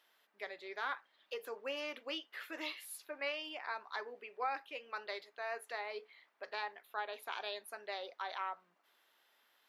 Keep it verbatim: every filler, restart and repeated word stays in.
gonna do that. It's a weird week for this for me. Um, I will be working Monday to Thursday, but then Friday, Saturday and Sunday I am